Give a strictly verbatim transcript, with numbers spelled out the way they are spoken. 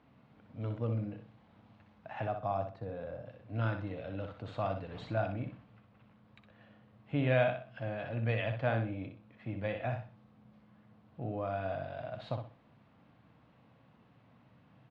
من ضمن حلقات نادي الاقتصاد الإسلامي هي البيعتان في بيعة وصف